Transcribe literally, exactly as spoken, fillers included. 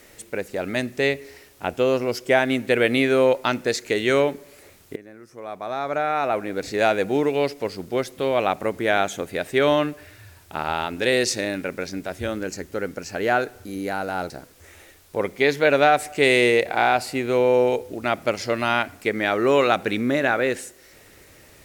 Especialmente a todos los que han intervenido antes que yo en el uso de la palabra, a la Universidad de Burgos, por supuesto, a la propia asociación, a Andrés en representación del sector empresarial y a la ALSA. Porque es verdad que ha sido una persona que me habló la primera vez